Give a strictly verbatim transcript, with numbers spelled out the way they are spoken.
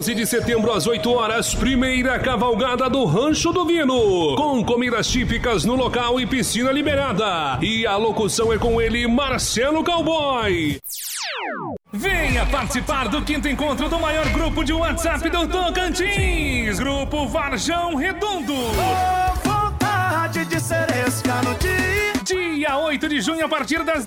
de setembro às oito horas, primeira cavalgada do Rancho do Vino, com comidas típicas no local e piscina liberada. E a locução é com ele, Marcelo Cowboy. Venha participar do quinto encontro do maior grupo de WhatsApp do Tocantins, Grupo Varjão Redondo. Oh, vontade de ser escanote. Dia oito de junho, a partir das